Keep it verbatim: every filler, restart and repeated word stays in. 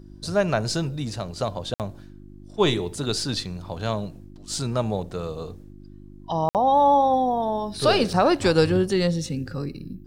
是在男生的立场上，好像会有这个事情，好像不是那么的哦，所以才会觉得就是这件事情可以